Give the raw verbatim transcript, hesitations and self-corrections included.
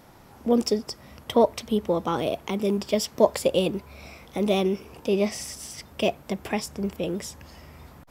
want to talk to people about it, and then they just box it in, and then they just get depressed and things.